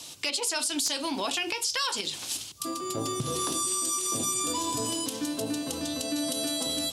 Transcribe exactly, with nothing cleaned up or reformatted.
Get yourself some soap and water and get started.